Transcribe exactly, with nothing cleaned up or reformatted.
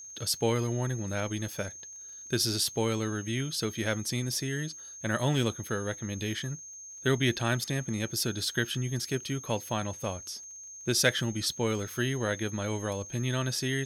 A spoiler warning will now be in effect. This is a spoiler review, so if you haven't seen the series and are only looking for a recommendation, there will be a timestamp in the episode description you can skip to called Final Thoughts. This section will be spoiler-free, where I give my overall opinion on a series